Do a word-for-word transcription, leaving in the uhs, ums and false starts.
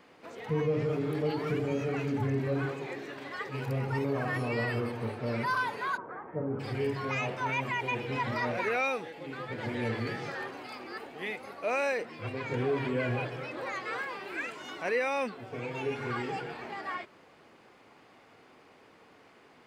थोड़ा सा रिमल से ज़्यादा भी भेजल एक बार थोड़ा अपना आवाज़ करता है कल भेज में आपने हमें सहयोग दिया है। हरिओम।